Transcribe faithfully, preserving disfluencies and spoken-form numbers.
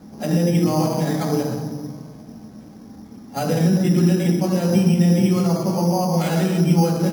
الذي باركنا حوله. هذا المسجد الذي صلى فيه نبينا صلى الله عليه وسلم